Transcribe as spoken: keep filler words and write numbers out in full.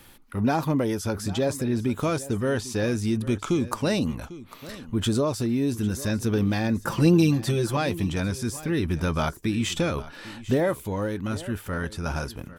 Rav Nachman Bar Yitzchak suggested it is because the verse says yidbeku, cling, which is also used in the sense of a man clinging to his wife in Genesis three, v'davak be'ishto. Therefore, it must refer to the husband.